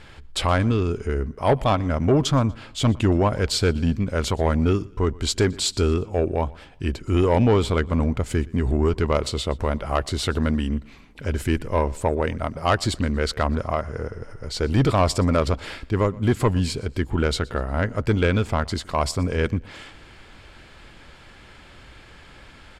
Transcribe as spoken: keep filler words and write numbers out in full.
timede øh, afbrændinger af motoren, som gjorde, at satellitten altså røg ned på et bestemt sted over et øde område, så der ikke var nogen, der fik den i hovedet. Det var altså så på Antarktis, så kan man mene, at det er fedt at forurene Antarktis med en masse gamle øh, satellitrester, men altså, det var lidt for at vise, at det kunne lade sig gøre, ikke? Og den landede faktisk resterne af den